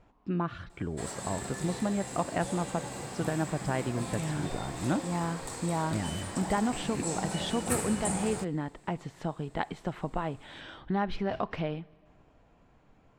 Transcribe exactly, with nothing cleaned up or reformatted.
machtlos auch. Das muss man jetzt auch erstmal ver- zu deiner Verteidigung dazu ja. sagen, ne? Ja, ja, ja. Und dann noch Schoko. Also Schoko und dann Hazelnut. Also sorry, da ist doch vorbei. Und dann habe ich gesagt, okay,